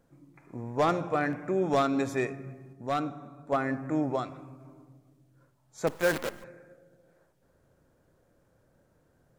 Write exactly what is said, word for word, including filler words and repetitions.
one point two one में से one point two one subtract कर